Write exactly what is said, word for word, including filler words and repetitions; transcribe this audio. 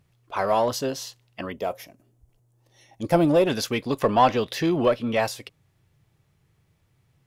pyrolysis, and reduction. And coming later this week, look for Module two, Working Gasification.